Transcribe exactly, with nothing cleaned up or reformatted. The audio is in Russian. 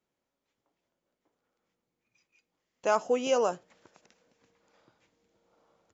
ты охуела